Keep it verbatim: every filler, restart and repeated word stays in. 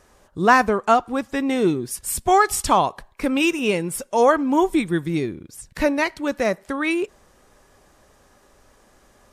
Lather up with the news, sports talk, comedians, or movie reviews. Connect with at three